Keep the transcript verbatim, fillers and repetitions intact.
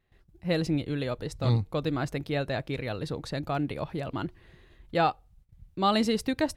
Helsingin yliopiston mm. kotimaisten kielten ja kirjallisuuksien kandiohjelman. Ja mä olin siis tykästynyt